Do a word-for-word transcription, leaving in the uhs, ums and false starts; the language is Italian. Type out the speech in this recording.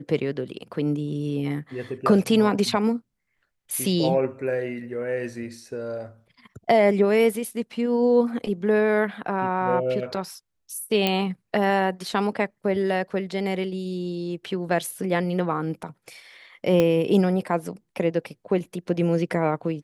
periodo lì, quindi Quindi a te continua, piacciono diciamo, i sì. Coldplay, gli Oasis, eh, Eh, gli Oasis di più, i Blur, i eh, Blur. piuttosto sì, eh, diciamo che è quel, quel genere lì più verso gli anni novanta. E in ogni caso, credo che quel tipo di musica a cui